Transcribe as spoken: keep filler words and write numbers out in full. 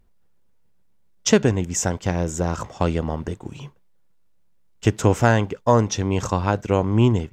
چه بنویسم که از زخم‌هایمان بگوییم؟ که تفنگ آنچه می‌خواهد را می‌نویسد.